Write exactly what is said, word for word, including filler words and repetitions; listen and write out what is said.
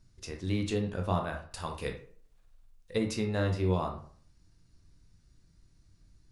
Legion of Honor, Tonkin. eighteen ninety-one.